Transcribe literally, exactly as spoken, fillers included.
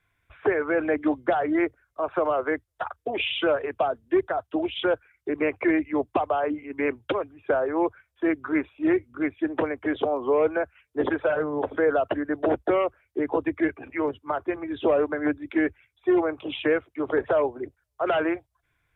cervelle nèg yo gaillé ensemble avec cartouche et pas deux cartouches et bien que yo pas bail et bien bandit ça yo c'est grecier grecier nous connaît que son zone nécessaire yo fait la pluie de beau temps et côté que yo matin midi soir yo même yo dit que c'est eux même qui chef yo fait ça ou en aller